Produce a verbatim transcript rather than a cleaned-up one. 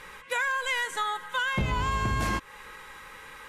Girl is on fire.